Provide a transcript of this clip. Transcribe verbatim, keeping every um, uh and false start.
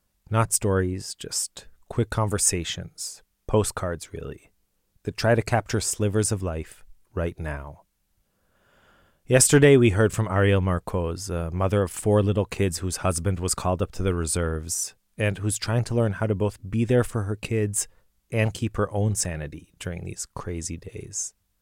Not stories, just quick conversations, postcards really, that try to capture slivers of life right now. Yesterday we heard from Ariel Marcoz, a mother of four little kids whose husband was called up to the reserves and who's trying to learn how to both be there for her kids and keep her own sanity during these crazy days.